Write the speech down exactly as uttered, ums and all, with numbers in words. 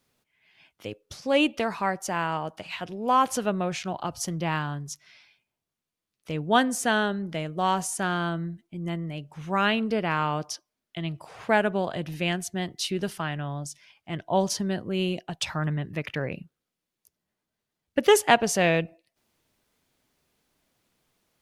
They played their hearts out. They had lots of emotional ups and downs. They won some, they lost some, and then they grinded out an incredible advancement to the finals and ultimately a tournament victory. But this episode